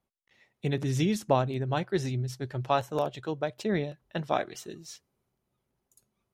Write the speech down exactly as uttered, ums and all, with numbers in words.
In a diseased body, the microzymas become pathological bacteria and viruses.